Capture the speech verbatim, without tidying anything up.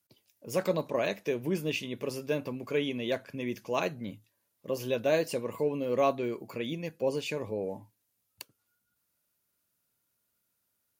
Законопроекти, визначені Президентом України як невідкладні, розглядаються Верховною Радою України позачергово.